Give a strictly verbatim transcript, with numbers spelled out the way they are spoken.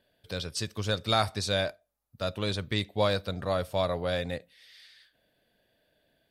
Sitten kun sieltä lähti se, tai tuli se Be Quiet and Drive Far Away, niin